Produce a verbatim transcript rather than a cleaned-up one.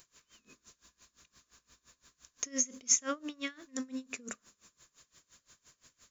ты записал меня на маникюр